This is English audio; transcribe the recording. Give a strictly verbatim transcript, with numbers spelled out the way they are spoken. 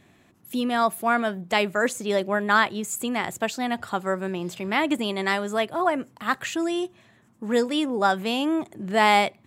female form of diversity. Like, we're not used to seeing that, especially on a cover of a mainstream magazine. And I was like, oh, I'm actually really loving that